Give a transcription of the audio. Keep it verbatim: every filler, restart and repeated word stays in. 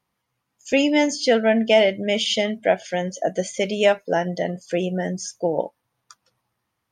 Freeman's children get admission preference at the City of London Freeman's School.